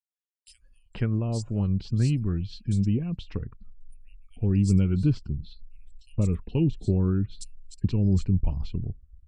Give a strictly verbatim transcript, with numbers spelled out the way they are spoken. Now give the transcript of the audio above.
can love one's neighbors in the abstract, or even at a distance, but at close quarters, it's almost impossible.